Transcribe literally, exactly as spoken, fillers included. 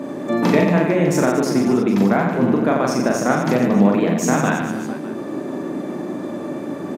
Dan harga yang seratus ribu lebih murah untuk kapasitas RAM dan memori yang sama.